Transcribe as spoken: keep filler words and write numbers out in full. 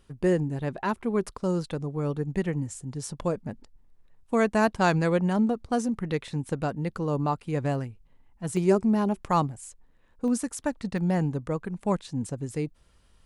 have been that have afterwards closed on the world in bitterness and disappointment. For at that time there were none but pleasant predictions about Niccolo Machiavelli, as a young man of promise, who was expected to mend the broken fortunes of his age.